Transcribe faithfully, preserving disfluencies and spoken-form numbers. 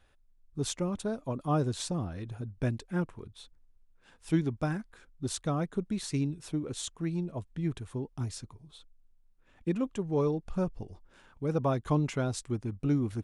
The strata on either side had bent outwards. Through the back, the sky could be seen through a screen of beautiful icicles. It looked a royal purple, whether by contrast with the blue of the